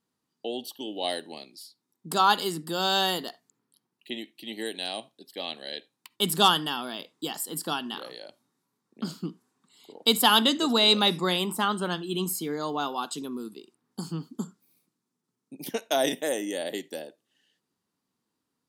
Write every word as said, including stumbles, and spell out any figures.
Old school wired ones. God is good. Can you can you hear it now? It's gone, right? It's gone now, right? Yes, it's gone now. Yeah, yeah. yeah. Cool. It sounded the That's way cool. my brain sounds when I'm eating cereal while watching a movie. I, yeah, I hate that.